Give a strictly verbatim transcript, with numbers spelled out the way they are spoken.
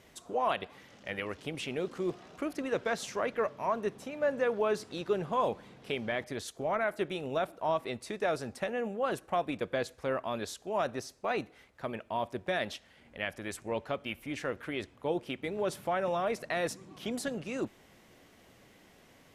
squad. And there were Kim Shin-wook, who proved to be the best striker on the team, and there was Lee Gun-ho. Came back to the squad after being left off in two thousand ten and was probably the best player on the squad despite coming off the bench. And after this World Cup, the future of Korea's goalkeeping was finalized as Kim Seung-gyu